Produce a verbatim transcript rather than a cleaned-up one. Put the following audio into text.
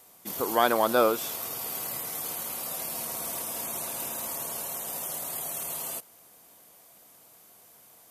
You can put Rhino on those.